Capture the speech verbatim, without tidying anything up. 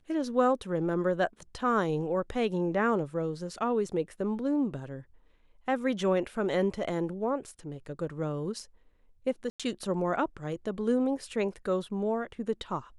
It is well to remember that the tying or pegging down of roses always makes them bloom better. Every joint from end to end wants to make a good rose. If the shoots are more upright, the blooming strength goes more to the top.